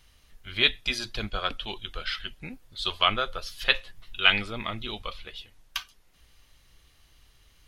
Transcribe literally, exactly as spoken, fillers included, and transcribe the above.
Wird diese Temperatur überschritten, so wandert das Fett langsam an die Oberfläche.